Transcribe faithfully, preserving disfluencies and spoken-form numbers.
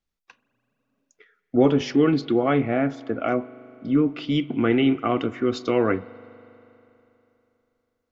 What assurance do I have that I'll you'll keep my name out of your story?